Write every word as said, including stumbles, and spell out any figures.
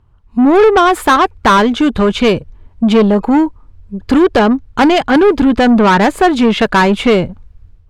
મૂળમાં સાત તાલ જૂથો છે, જે લઘુ, ધૃતમ અને અનુધૃતમ દ્વારા સર્જી શકાય છે.